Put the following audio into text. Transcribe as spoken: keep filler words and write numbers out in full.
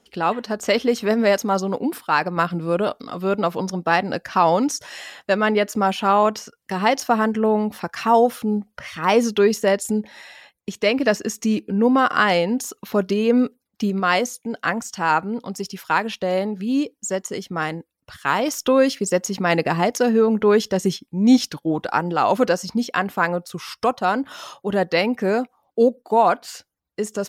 Ich glaube tatsächlich, wenn wir jetzt mal so eine Umfrage machen würde, würden auf unseren beiden Accounts, wenn man jetzt mal schaut, Gehaltsverhandlungen, Verkaufen, Preise durchsetzen, ich denke, das ist die Nummer eins, vor dem die meisten Angst haben und sich die Frage stellen, wie setze ich meinen Preis durch, wie setze ich meine Gehaltserhöhung durch, dass ich nicht rot anlaufe, dass ich nicht anfange zu stottern oder denke, oh Gott, ist das